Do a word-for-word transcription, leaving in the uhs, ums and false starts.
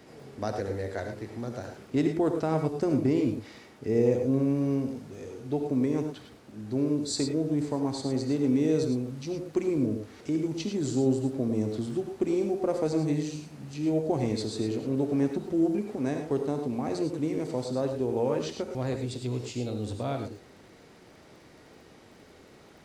Bateu na minha cara, tem que matar. E ele portava também é, um documento, de um, segundo informações dele mesmo, de um primo. Ele utilizou os documentos do primo para fazer um registro de ocorrência, ou seja, um documento público, né? Portanto, mais um crime, a falsidade ideológica. Uma revista de rotina nos bares.